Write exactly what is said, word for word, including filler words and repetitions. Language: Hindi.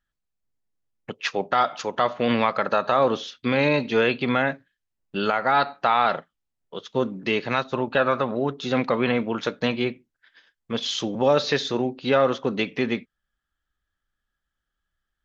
तो छोटा छोटा फोन हुआ करता था, और उसमें जो है कि मैं लगातार उसको देखना शुरू किया था। तो वो चीज हम कभी नहीं भूल सकते हैं कि मैं सुबह से शुरू किया और उसको देखते देखते